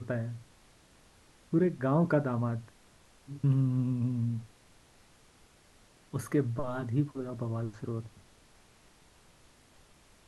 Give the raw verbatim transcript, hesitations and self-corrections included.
होता है। पूरे गांव का दामाद। हम्म, उसके बाद ही पूरा बवाल शुरू होता